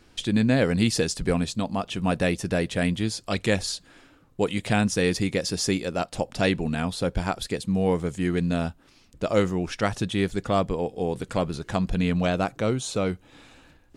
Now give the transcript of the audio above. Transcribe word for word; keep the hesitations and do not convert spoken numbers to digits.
in there, and he says, to be honest, not much of my day-to-day changes. I guess what you can say is he gets a seat at that top table now, so perhaps gets more of a view in the the overall strategy of the club, or, or the club as a company and where that goes. So